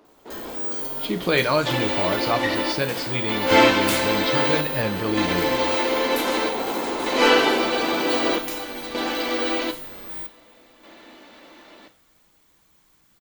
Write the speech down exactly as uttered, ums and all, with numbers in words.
She played ingenue parts opposite Senate's leading comedians Ben Turpin and Billy Bailey.